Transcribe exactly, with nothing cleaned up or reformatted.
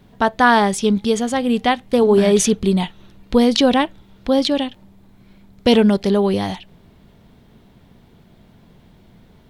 patadas y empiezas a gritar, te voy a disciplinar. ¿Puedes llorar? Puedes llorar, pero no te lo voy a dar.